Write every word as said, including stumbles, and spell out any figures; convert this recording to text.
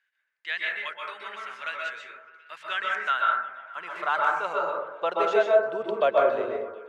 त्याने ऑट्टोमन साम्राज्य, अफगाणिस्तान आणि फ्रान्ससह परदेशात दूत पाठवले.